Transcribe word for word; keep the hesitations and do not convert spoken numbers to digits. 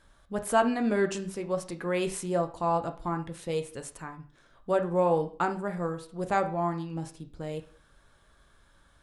What sudden emergency was the Grey Seal called upon to face this time? What role, unrehearsed, without warning, must he play?